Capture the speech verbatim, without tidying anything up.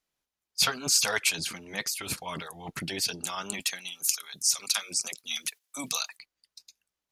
Certain starches, when mixed with water, will produce a non-Newtonian fluid, sometimes nicknamed oobleck.